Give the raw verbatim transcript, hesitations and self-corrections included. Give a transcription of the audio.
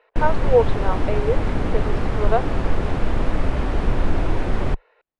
How's the water now, Alias? said Mister Fuller.